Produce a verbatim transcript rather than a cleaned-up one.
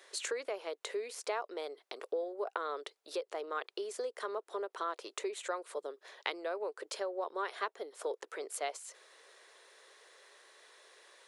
It's true they had two stout men, and all were armed, yet they might easily come upon a party too strong for them, and no one could tell what might happen, thought the princess.